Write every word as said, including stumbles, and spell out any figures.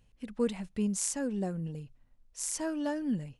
It would have been so lonely, so lonely.